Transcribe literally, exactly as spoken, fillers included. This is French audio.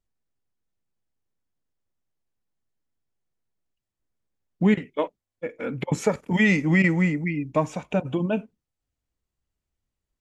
Oui, dans, euh, dans cer- oui, oui, oui, oui, dans certains domaines.